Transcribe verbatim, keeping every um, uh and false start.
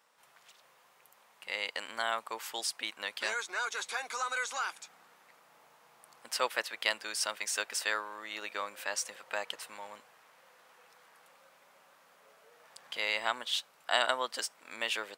Okay, and now go full speed, Nokia. There's now just ten kilometers left. Let's hope that we can do something still, because they're really going fast in the back at the moment. Okay, how much? I, I will just measure the